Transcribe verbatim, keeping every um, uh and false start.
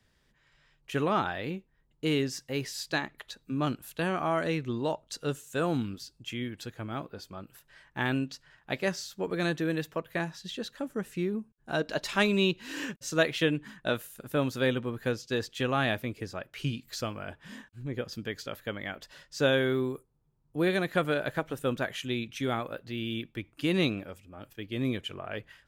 July is a stacked month. There are a lot of films due to come out this month, and I guess what we're going to do in this podcast is just cover a few, a, a tiny selection of films available, because this July, I think, is like peak summer. We got some big stuff coming out. So we're going to cover a couple of films actually due out at the beginning of the month, beginning of July.